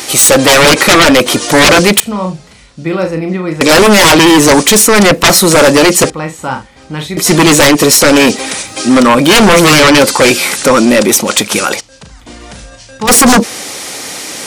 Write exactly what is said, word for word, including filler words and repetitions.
i sa devojkama, neki porodično. Bilo je zanimljivo i za gledanje, ali i za učestvovanje, pa su zaradjelice plesa na Šipci bili zainteresovani mnogi, možda i oni od kojih to ne bismo očekivali. Posebno